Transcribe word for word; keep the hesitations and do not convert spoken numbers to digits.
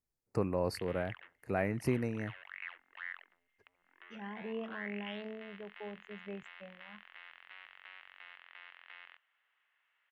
तो लॉस हो रहा है, क्लाइंट्स ही नहीं है। यार ये ऑनलाइन जो कोर्सेज बेचते हैं ना,